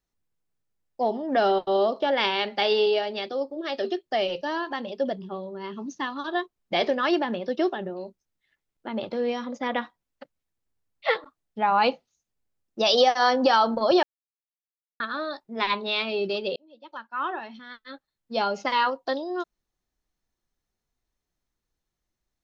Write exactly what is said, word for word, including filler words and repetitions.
Cũng được, cho làm, tại vì ờ, nhà tôi cũng hay tổ chức tiệc á, ba mẹ tôi bình thường mà không sao hết á. Để tôi nói với ba mẹ tôi trước là được. Ba mẹ tôi ờ, không sao đâu. Rồi, vậy ờ, giờ bữa giờ hả, làm nhà thì địa điểm thì chắc là có rồi ha. Giờ sao tính